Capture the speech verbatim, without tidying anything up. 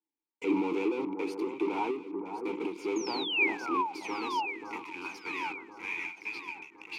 El modelo estructural representa las relaciones entre las variables